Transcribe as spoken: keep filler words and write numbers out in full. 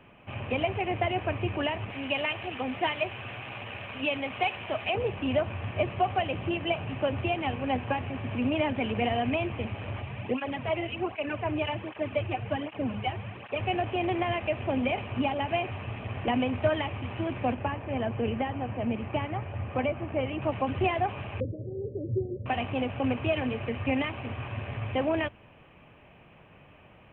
El exsecretario particular Miguel Ángel González, y en el texto emitido es poco legible y contiene algunas partes suprimidas deliberadamente. El mandatario dijo que no cambiará su estrategia actual de seguridad, ya que no tiene nada que esconder, y a la vez lamentó la actitud por parte de la autoridad norteamericana. Por eso se dijo confiado para quienes cometieron este espionaje. Según